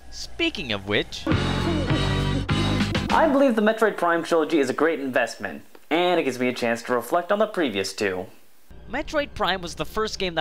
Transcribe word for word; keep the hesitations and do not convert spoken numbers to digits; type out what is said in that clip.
Speaking of which... I believe the Metroid Prime trilogy is a great investment, and it gives me a chance to reflect on the previous two. Metroid Prime was the first game that